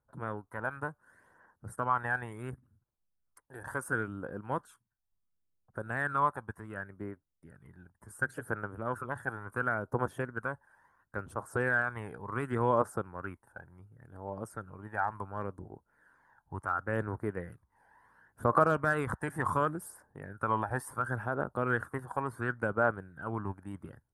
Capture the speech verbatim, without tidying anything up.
والكلام ده. بس طبعا يعني ايه، خسر ال- الماتش. فالنهاية ان هو كانت بت يعني بي يعني اللي بتستكشف ان في الاول وفي الاخر ان طلع توماس شيلبي ده كان شخصية يعني اوريدي هو اصلا مريض، فاهمني؟ يعني هو اصلا اوريدي عنده مرض و... وتعبان وكده يعني. فقرر بقى يختفي خالص، يعني انت لو لاحظت في اخر حلقة قرر يختفي خالص ويبدأ بقى من اول وجديد يعني.